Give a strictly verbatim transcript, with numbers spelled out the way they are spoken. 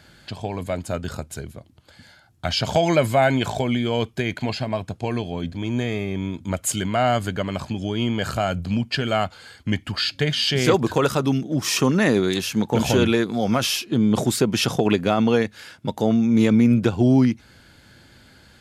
שחור לבן צד אחד צבע. השחור לבן יכול להיות, כמו שאמרת, פולרויד, מין מצלמה, וגם אנחנו רואים איך הדמות שלה מטושטשת. זהו, בכל אחד הוא, הוא שונה, יש מקום נכון. של ממש מכוסה בשחור לגמרי, מקום מימין דהוי.